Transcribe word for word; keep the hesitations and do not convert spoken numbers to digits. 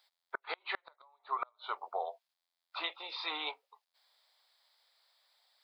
The Patriots are going to another Super Bowl. T T C